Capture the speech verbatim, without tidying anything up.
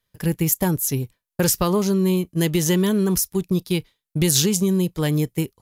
закрытой станции, расположенной на безымянном спутнике безжизненной планеты